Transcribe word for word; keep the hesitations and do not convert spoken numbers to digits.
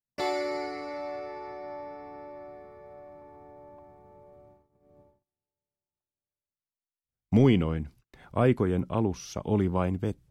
Muinoin, aikojen alussa oli vain vettä.